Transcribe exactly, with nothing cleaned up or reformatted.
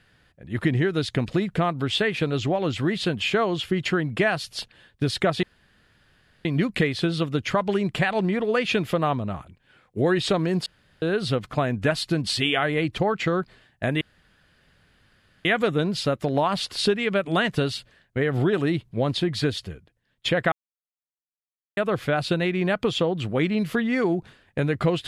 And you can hear this complete conversation as well as recent shows featuring guests discussing new cases of the troubling cattle mutilation phenomenon, worrisome instances of clandestine C I A torture, and the evidence that the lost city of Atlantis may have really once existed. Check out other fascinating episodes waiting for you in the Coast